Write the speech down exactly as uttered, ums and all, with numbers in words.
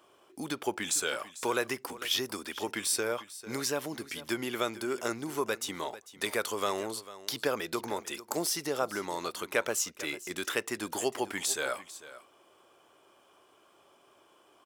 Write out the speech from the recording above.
ou de propulseurs. Pour la découpe jet d'eau des propulseurs, nous avons depuis deux mille vingt-deux un nouveau bâtiment, D quatre-vingt-onze, qui permet d'augmenter considérablement notre capacité et de traiter de gros propulseurs.